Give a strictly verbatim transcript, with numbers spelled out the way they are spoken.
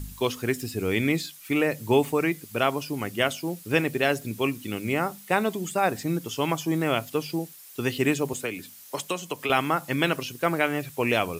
χρήστης ηρωίνης, φίλε, go for it, μπράβο σου, μαγιά σου, δεν επηρεάζει την υπόλοιπη κοινωνία, κάνε ό,τι γουστάρεις. Είναι το σώμα σου, είναι ο εαυτός σου, το διαχειρίζεσαι όπως θέλεις. Ωστόσο, το κλάμα, εμένα προσωπικά με κάνει να νιώθω πολύ άβολα.